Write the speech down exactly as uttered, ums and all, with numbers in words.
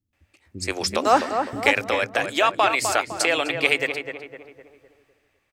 Sivusto kertoo, että Japanissa siellä on nyt kehitetty